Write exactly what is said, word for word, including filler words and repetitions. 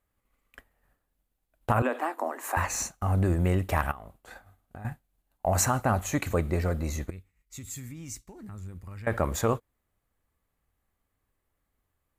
Par le temps qu'on le fasse en deux mille quarante, hein, on s'entend-tu qu'il va être déjà désuet? Si tu ne vises pas dans un projet comme ça,